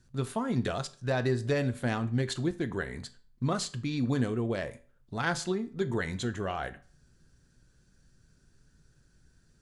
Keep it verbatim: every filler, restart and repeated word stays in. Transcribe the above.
The fine dust that is then found mixed with the grains must be winnowed away. Lastly, the grains are dried.